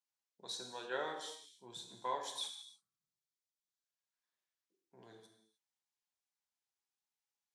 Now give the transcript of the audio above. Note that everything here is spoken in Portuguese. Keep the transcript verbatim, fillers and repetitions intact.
vão sendo maiores os impostos.